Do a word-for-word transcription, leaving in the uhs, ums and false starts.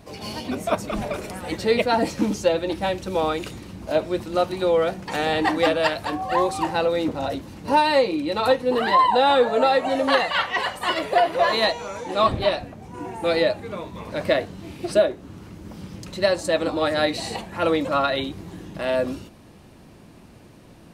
In two thousand seven he came to mine uh, with lovely Laura, and we had a, an awesome Halloween party. Hey, you're not opening them yet? No, we're not opening them yet. Not yet, not yet, not yet. Okay, so two thousand seven at my house, Halloween party. Um,